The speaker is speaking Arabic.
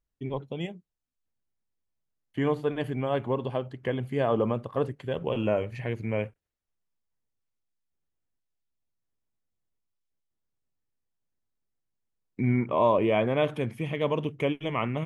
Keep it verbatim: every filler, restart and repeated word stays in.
في نقطة تانية في نقطة تانية في دماغك برضو حابب تتكلم فيها، او لما انت قرأت الكتاب، ولا مفيش حاجة في دماغك؟ أمم، اه يعني انا كان في حاجة برضو اتكلم عنها